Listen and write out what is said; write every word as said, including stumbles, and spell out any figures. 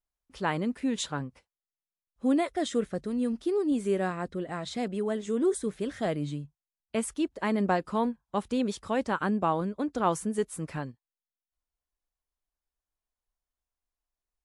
kleinen Kühlschrank. هناك شرفة يمكنني زراعة الأعشاب والجلوس في الخارج. Es gibt einen Balkon, auf dem ich Kräuter anbauen und draußen sitzen kann.